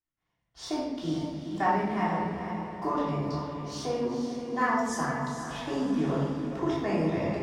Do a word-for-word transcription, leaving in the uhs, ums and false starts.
Llyncu, Felinheli, Gwrhyd, Lliw, Nawlsant, Rheibiwr, Pwllmeurig,